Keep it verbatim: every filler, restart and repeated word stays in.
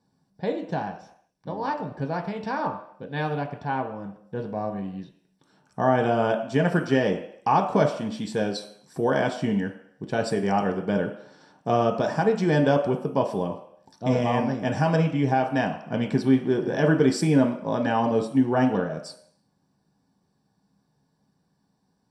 Hated ties. Don't like them because I can't tie them. But now that I can tie one, it doesn't bother me to use it. All right, uh, Jennifer J. Odd question, she says, for Ask Junior, which I say the odder the better. Uh, but how did you end up with the buffalo? Oh, and, and how many do you have now? I mean, because we everybody's seeing them now on those new Wrangler ads.